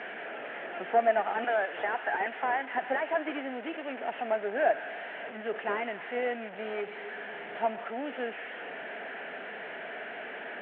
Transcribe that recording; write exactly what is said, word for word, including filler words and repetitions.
Bevor mir noch andere Scherze einfallen, vielleicht haben Sie diese Musik übrigens auch schon mal gehört. In so kleinen Filmen wie Tom Cruises